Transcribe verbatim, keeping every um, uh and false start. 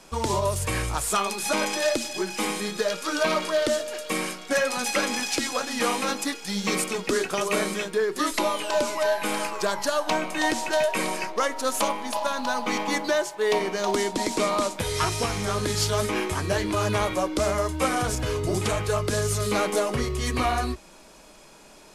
to us. A psalms a day will keep the devil away. Parents and the tree when the young and titty used to break. Cause when the devil come their way, Jaja will be there. Righteous up his stand and wickedness fade away. Because I'm on a mission and I man have a purpose. Who Jaja bless not a wicked man.